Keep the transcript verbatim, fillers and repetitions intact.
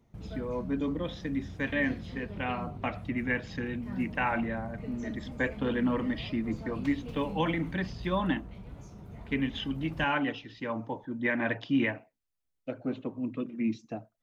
Io vedo grosse differenze tra parti diverse d'Italia nel rispetto delle norme civiche. Ho visto, ho l'impressione che nel sud Italia ci sia un po' più di anarchia da questo punto di vista.